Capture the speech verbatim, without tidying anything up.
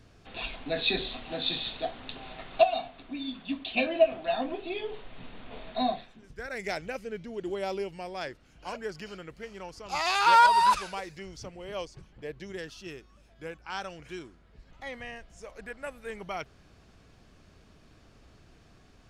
Let's just, let's just stop. Oh, we, you carry that around with you? Oh. That ain't got nothing to do with the way I live my life. I'm just giving an opinion on something ah! that other people might do somewhere else that do that shit that I don't do. Hey, man, so another thing about